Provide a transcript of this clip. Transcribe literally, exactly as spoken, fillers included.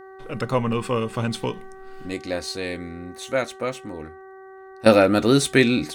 at der kommer noget for, for hans fod. Niklas, øh, svært spørgsmål. Havde Real Madrid spillet